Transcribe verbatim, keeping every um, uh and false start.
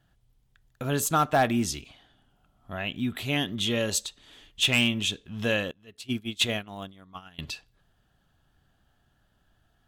But it's not that easy, right? You can't just change the, the T V channel in your mind.